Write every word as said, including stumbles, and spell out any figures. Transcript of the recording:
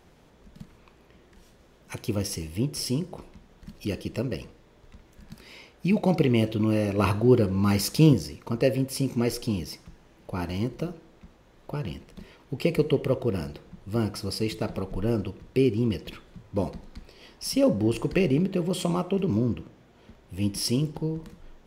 Aqui vai ser vinte e cinco e aqui também. E o comprimento não é largura mais quinze? Quanto é vinte e cinco mais quinze? quarenta, quarenta. O que é que eu estou procurando? Vanx, você está procurando perímetro. Bom, se eu busco o perímetro, eu vou somar todo mundo. vinte e cinco